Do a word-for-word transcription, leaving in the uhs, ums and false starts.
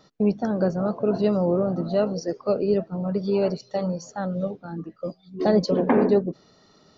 Ibitangazamakuru vyo mu Burundi vyavuze ko iyirukanwa ryiwe rifitaniye isano n'urwandiko yandikiye umukuru w'igihugu Pierre Nkurunziza